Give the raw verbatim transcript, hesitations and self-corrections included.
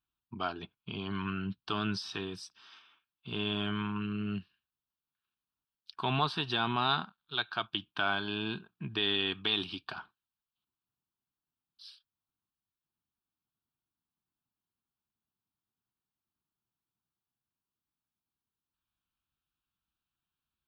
Vale. Entonces, em, ¿cómo se llama la capital de Bélgica?